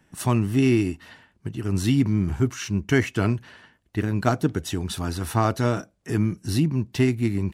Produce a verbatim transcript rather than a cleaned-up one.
Von W. mit ihren sieben hübschen Töchtern, deren Gatte bzw. Vater im siebentägigen